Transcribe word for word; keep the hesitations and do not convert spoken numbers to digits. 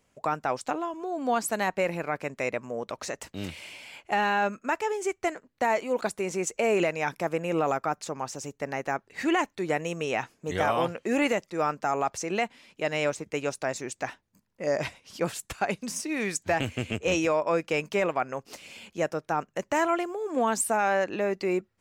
mukaan taustalla on muun muassa nämä perherakenteiden muutokset. Mm. Öö, mä kävin sitten, tämä julkaistiin siis eilen ja kävin illalla katsomassa sitten näitä hylättyjä nimiä, mitä Joo. on yritetty antaa lapsille ja ne ei ole sitten jostain syystä Öö, jostain syystä ei ole oikein kelvannut. Ja tota, täällä oli muun muassa, löytyi